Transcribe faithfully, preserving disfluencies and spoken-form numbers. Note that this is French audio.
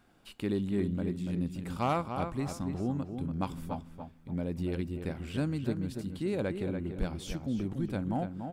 qu'elle est liée à une maladie génétique rare appelée syndrome de Marfan, une maladie héréditaire jamais diagnostiquée à laquelle le père a succombé brutalement